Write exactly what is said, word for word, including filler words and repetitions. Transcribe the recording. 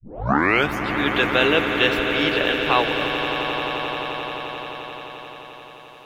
First, you develop the speed and power.